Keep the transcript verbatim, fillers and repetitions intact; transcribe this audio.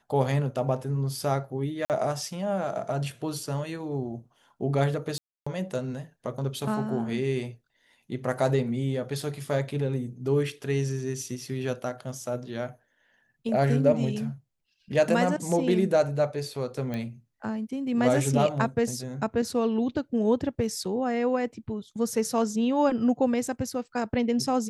correndo, tá batendo no saco e a- assim a, a disposição e o, o gás da pessoa aumentando, né? Para quando a pessoa for Ah, correr, ir pra academia, a pessoa que faz aquilo ali, dois, três exercícios e já tá cansado já, ajuda muito. entendi. E até na Mas assim, mobilidade da pessoa também. ah, entendi. Mas Vai assim, ajudar a, muito, tá pesso- entendendo? a pessoa luta com outra pessoa, é, ou é tipo você sozinho, ou no começo a pessoa fica aprendendo sozinha?